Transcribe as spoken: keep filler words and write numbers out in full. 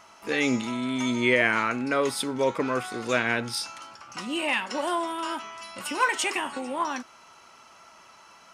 thing. Yeah, no Super Bowl commercials ads. Yeah, well, uh, if you want to check out who won...